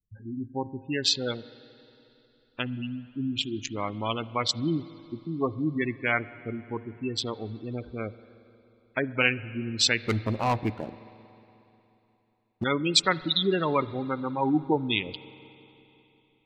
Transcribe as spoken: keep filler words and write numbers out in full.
die Portugese in die Indiese Oseaan, maar dit was nie, dit was nie deur die kerk vir die Portugese om enige uitbreiding te doen in die suidpunt van Afrika. Nou, mens kan vir ure nou wonder, nou maar hoekom nie?